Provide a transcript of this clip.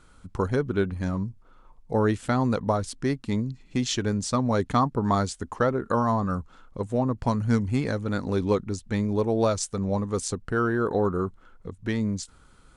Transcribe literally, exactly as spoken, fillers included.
prohibited him, or he found that by speaking he should in some way compromise the credit or honor of one upon whom he evidently looked as being little less than one of a superior order of beings.